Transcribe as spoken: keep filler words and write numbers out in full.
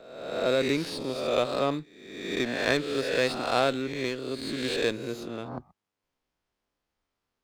Allerdings musste Bahram dem einflussreichen Adel mehrere Zugeständnisse machen.